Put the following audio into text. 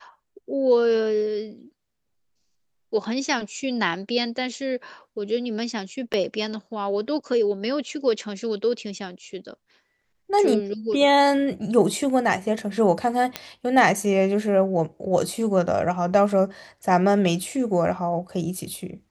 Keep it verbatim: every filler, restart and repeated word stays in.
我我很想去南边，但是我觉得你们想去北边的话，我都可以。我没有去过城市，我都挺想去的。那你那就如果边有去过哪些城市？我看看有哪些就是我我去过的，然后到时候咱们没去过，然后可以一起去。